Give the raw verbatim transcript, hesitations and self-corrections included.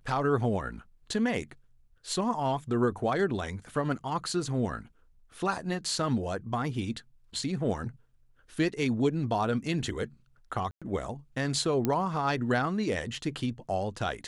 Powder horn. To make, saw off the required length from an ox's horn. Flatten it somewhat by heat, see horn. Fit a wooden bottom into it, cock it well, and sew rawhide round the edge to keep all tight.